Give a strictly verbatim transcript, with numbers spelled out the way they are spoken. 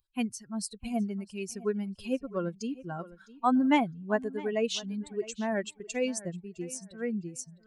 Hence, it must depend, in the case of women capable of deep love, on the men whether the relation into which marriage betrays them be decent or indecent.